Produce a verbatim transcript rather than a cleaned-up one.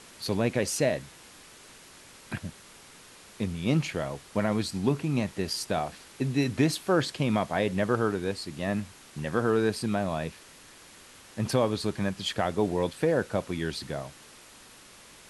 So like I said in the intro, when I was looking at this stuff, this first came up. I had never heard of this. Again, never heard of this in my life until I was looking at the Chicago World Fair a couple years ago.